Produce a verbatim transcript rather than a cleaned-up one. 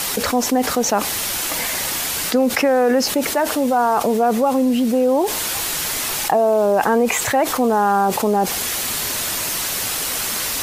transmettre ça. Donc euh, le spectacle, on va, on va voir une vidéo, euh, un extrait qu'on a, qu'on a